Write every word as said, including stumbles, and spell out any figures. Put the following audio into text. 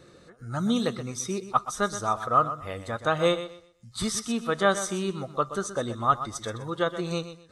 नमी लगने से अक्सर जाफरान फैल जाता है, जिसकी वजह से मुकद्दस कलिमात डिस्टर्ब हो जाते हैं